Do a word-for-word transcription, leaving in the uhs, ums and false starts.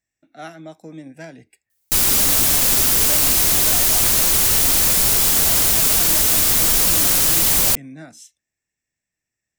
أعمق من ذلك. الناس